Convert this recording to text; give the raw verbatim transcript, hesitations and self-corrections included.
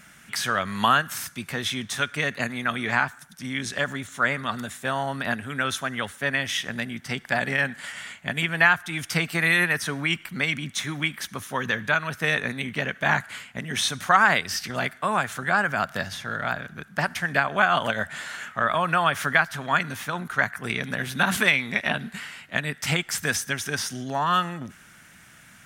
weeks or a month because you took it and, you know, you have to use every frame on the film and who knows when you'll finish, and then you take that in. And even after you've taken it in, it's a week, maybe two weeks before they're done with it, and you get it back and you're surprised. You're like, oh, I forgot about this, or that turned out well, or, or oh no, I forgot to wind the film correctly and there's nothing. And, and it takes this, there's this long